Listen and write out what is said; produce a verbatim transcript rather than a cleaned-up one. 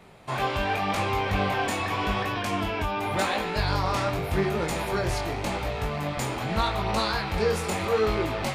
Right now I'm feeling frisky, my mind is the brew.